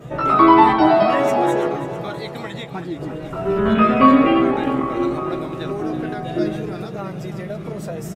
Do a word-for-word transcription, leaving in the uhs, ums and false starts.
ਇੱਕ ਮਿੰਟ ਜੀ ਹਾਂਜੀ ਆਪਣਾ ਕੰਮ ਚੱਲ ਰਿਹਾ ਜਿਹੜਾ ਪ੍ਰੋਸੈਸ